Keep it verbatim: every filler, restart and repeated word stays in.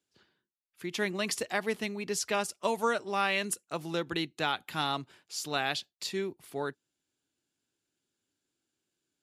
featuring links to everything we discuss over at lionsofliberty.com slash two fourteen.